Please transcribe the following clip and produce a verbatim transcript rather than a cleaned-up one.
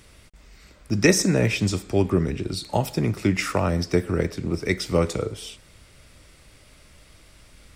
The destinations of pilgrimages often include shrines decorated with ex votos.